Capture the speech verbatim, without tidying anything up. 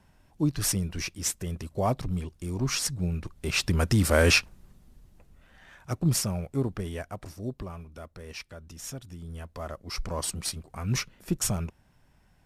oitocentos e setenta e quatro mil euros, segundo estimativas. A Comissão Europeia aprovou o plano da pesca de sardinha para os próximos cinco anos, fixando